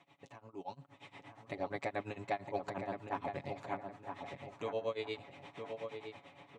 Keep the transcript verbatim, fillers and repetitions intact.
ทางหลวงนะครับในการดำเนินการโครงการต่างๆโดยโดย